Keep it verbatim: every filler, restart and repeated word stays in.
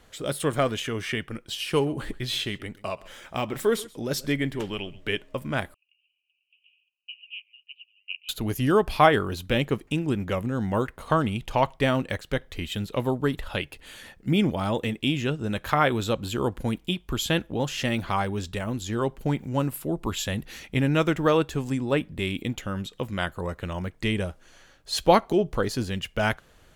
So that's sort of how the show shaping show is shaping up. Uh, but first, let's dig into a little bit of macro. So with Europe higher as Bank of England Governor Mark Carney talked down expectations of a rate hike. Meanwhile, in Asia, the Nikkei was up zero point eight percent, while Shanghai was down zero point one four percent in another relatively light day in terms of macroeconomic data. Spot gold prices inched back